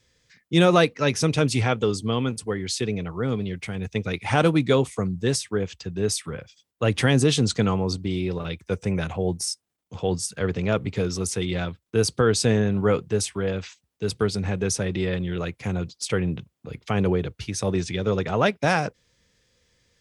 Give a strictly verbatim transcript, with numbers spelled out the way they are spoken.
You know, like, like sometimes you have those moments where you're sitting in a room and you're trying to think like, how do we go from this riff to this riff? Like transitions can almost be like the thing that holds, holds everything up, because let's say you have this person wrote this riff, this person had this idea, and you're like kind of starting to like find a way to piece all these together. Like, I like that.